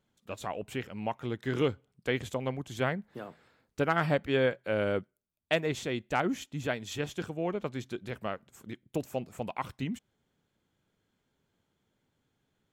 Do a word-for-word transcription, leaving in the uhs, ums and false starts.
Dat zou op zich een makkelijkere tegenstander moeten zijn. Ja. Daarna heb je uh, N E C thuis. Die zijn zesde geworden. Dat is de, zeg maar tot van, van de acht teams.